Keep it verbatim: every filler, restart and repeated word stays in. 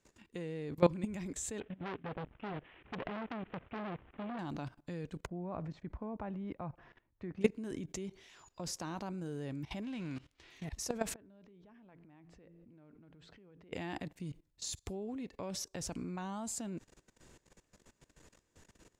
øh, hvor hun ikke engang selv ved, hvad der sker. Så det er nogle forskellige scenarier, øh, du bruger, og hvis vi prøver bare lige at dykke lidt ned i det, og starter med øhm, handlingen, ja. Så i hvert fald noget af det, jeg har lagt mærke til, når, når du skriver, det er, at vi sprogligt også, altså meget sådan